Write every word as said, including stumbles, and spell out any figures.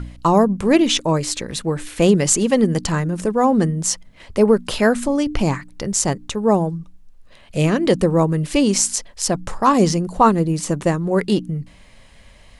Our British oysters were famous even in the time of the Romans. They were carefully packed and sent to Rome. And at the Roman feasts, surprising quantities of them were eaten.